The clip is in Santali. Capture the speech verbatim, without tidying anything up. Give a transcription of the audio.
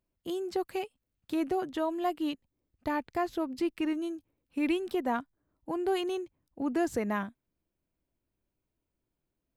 ᱤᱧ ᱡᱚᱠᱷᱮᱡ ᱠᱮᱫᱳᱜ ᱡᱚᱢ ᱞᱟᱹᱜᱤᱫ ᱴᱟᱴᱠᱟ ᱥᱚᱵᱡᱤ ᱠᱤᱨᱤᱧᱤᱧ ᱦᱤᱲᱤᱧ ᱠᱮᱫᱟ ᱩᱱᱫᱚ ᱤᱧᱤᱧ ᱩᱫᱟᱹᱥ ᱮᱱᱟ ᱾